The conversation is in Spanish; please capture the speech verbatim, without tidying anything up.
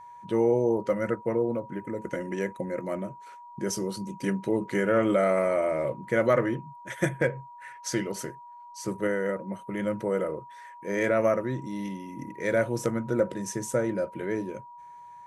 Yo también recuerdo una película que también veía con mi hermana de hace bastante tiempo, que era la, que era Barbie. Sí, lo sé. Súper masculino empoderado. Era Barbie y era justamente la princesa y la plebeya.